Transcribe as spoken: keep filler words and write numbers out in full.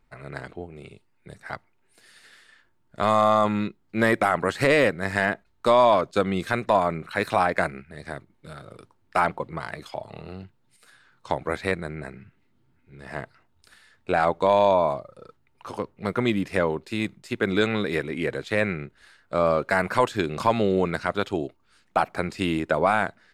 นานาพวกนี้นะครับในต่างประเทศนะฮะก็จะมีขั้นตอนคล้ายๆกันนะครับตามกฎหมายของของประเทศนั้นๆนะฮะแล้วก็มันก็มีดีเทลที่ที่เป็นเรื่องละเอียดละเอียดเช่นการเข้าถึงข้อมูลนะครับจะถูกตัดทันทีแต่ว่า